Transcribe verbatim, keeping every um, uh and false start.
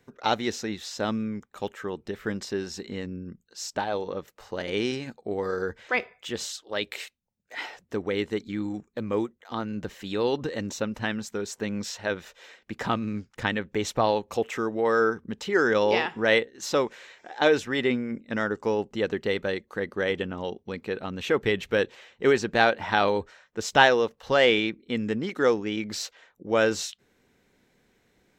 obviously some cultural differences in style of play or right. just like the way that you emote on the field. And sometimes those things have become kind of baseball culture war material, yeah. right? So I was reading an article the other day by Craig Wright, and I'll link it on the show page, but it was about how the style of play in the Negro Leagues was